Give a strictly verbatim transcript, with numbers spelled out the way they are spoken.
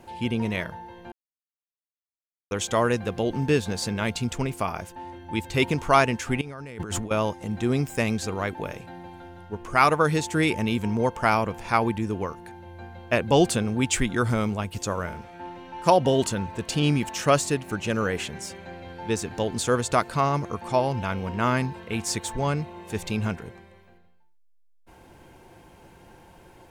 Heating and Air. Started the Bolton business in nineteen twenty-five. We've taken pride in treating our neighbors well and doing things the right way. We're proud of our history and even more proud of how we do the work. At Bolton, we treat your home like it's our own. Call Bolton, the team you've trusted for generations. Visit bolton service dot com or call nine one nine, eight six one, one five zero zero.